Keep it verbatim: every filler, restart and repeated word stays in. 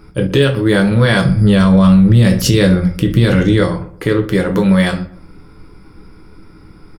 adek wiye angwen nyawang mia acel ki pyera aryo kelo pyera abongwen.